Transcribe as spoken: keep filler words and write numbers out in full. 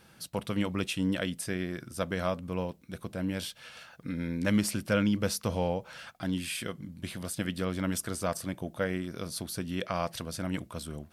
sportovní oblečení a jít si zaběhat bylo jako téměř nemyslitelný bez toho, aniž bych vlastně viděl, že na mě skrz záclony koukají sousedi a třeba si na mě ukazujou.